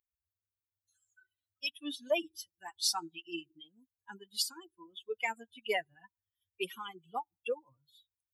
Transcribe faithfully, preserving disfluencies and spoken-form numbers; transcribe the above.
It was late that Sunday evening, and the disciples were gathered together behind locked doors.